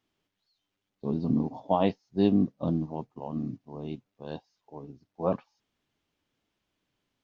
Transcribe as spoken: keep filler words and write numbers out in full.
Doedden nhw chwaith ddim yn fodlon dweud beth oedd gwerth.